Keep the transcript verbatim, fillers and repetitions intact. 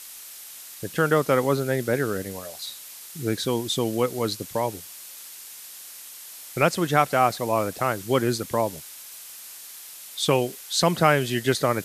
It turned out that it wasn't any better anywhere else. Like, so, so what was the problem? And that's what you have to ask a lot of the times. What is the problem? So sometimes you're just on a